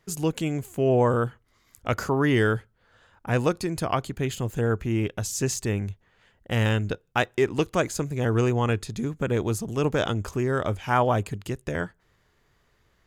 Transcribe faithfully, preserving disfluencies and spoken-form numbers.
was looking for a career, I looked into occupational therapy assisting, and I, it looked like something I really wanted to do, but it was a little bit unclear of how I could get there.